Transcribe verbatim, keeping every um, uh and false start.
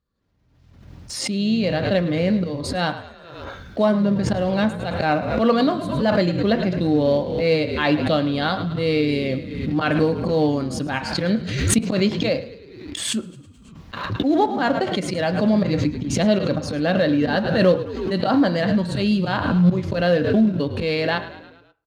Sí, era tremendo. O sea, cuando empezaron a sacar, por lo menos la película que tuvo eh, I, Tonya de Margot con Sebastian, sí fue disque. su- Hubo partes que sí eran como medio ficticias de lo que pasó en la realidad, pero de todas maneras no se iba muy fuera del punto, que era